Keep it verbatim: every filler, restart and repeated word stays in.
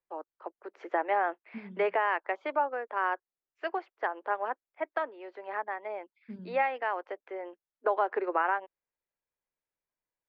더 덧붙이자면 음. 내가 아까 십억을 다 쓰고 싶지 않다고 하, 했던 이유 중에 하나는 이 음. 아이가 어쨌든 너가 그리고 말한